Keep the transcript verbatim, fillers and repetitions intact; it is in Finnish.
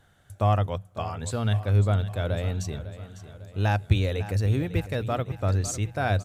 tarkoittaa, niin se on ehkä hyvä nyt käydä ensin läpi. Eli se hyvin pitkälti tarkoittaa siis sitä, että